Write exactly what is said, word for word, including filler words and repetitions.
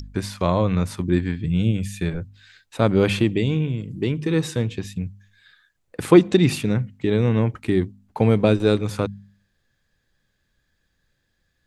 pessoal na sobrevivência, sabe? Eu achei bem, bem interessante, assim. Foi triste, né? Querendo ou não, porque como é baseado nos fatos.